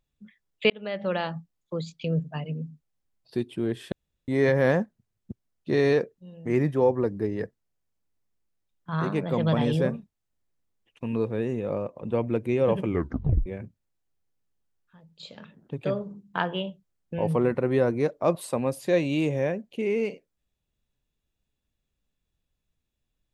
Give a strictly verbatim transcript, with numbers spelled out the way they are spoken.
फिर मैं थोड़ा सोचती हूँ इस बारे में। सिचुएशन ये है कि हम्म। मेरी जॉब लग गई है। ठीक हाँ, है, वैसे कंपनी बधाई से। हो। सुन तो सही, जॉब लग गई है और ऑफर लेटर गया है। अच्छा। ठीक तो है, आगे। ऑफर हम्म। लेटर भी आ गया। अब समस्या ये है कि